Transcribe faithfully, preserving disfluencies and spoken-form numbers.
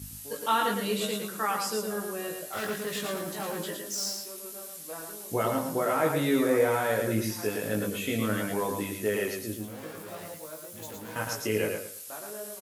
automation crossover with artificial intelligence? Well, what I view A I, at least in the machine learning world these days, is just mass data